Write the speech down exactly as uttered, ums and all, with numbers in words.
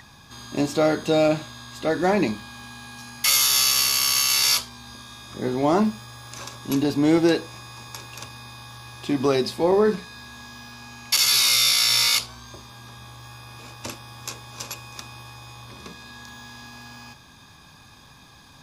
and start uh, start grinding. There's one. You just move it two blades forward.